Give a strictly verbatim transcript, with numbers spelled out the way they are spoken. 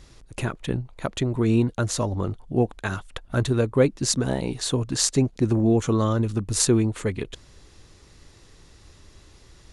The captain, Captain Green, and Solomon walked aft, and to their great dismay saw distinctly the waterline of the pursuing frigate.